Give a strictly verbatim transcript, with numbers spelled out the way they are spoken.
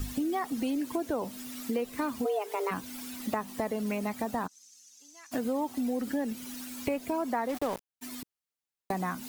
ᱤᱧᱟᱹᱜ ᱫᱤᱱ ᱠᱚᱫᱚ ᱞᱮᱠᱷᱟ ᱦᱩᱭ ᱟᱠᱟᱱᱟ᱾ ᱰᱟᱠᱛᱟᱨᱮ ᱢᱮᱱ ᱟᱠᱟᱫᱟ ᱤᱧᱟᱹᱜ ᱨᱳᱜᱽ ᱢᱩᱨᱜᱟᱹᱱ ᱴᱮᱠᱟᱣ ᱫᱟᱲᱮ ᱫᱚ ᱠᱟᱱᱟ᱾